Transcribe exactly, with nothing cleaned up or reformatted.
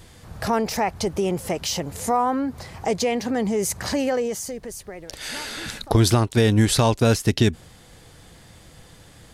contracted the infection from a gentleman who's clearly a super spreader. Queensland ve New South Wales'teki